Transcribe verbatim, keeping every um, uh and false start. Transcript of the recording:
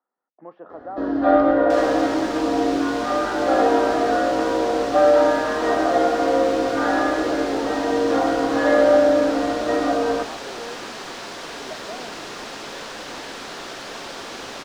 כמו שחדר